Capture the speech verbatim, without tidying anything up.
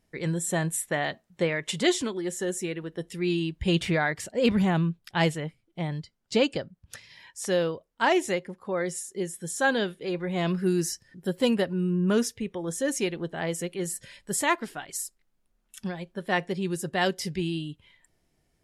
in the sense that they are traditionally associated with the three patriarchs, Abraham, Isaac, and Jacob. So Isaac, of course, is the son of Abraham, who's the thing that most people associated with Isaac is the sacrifice, right? The fact that he was about to be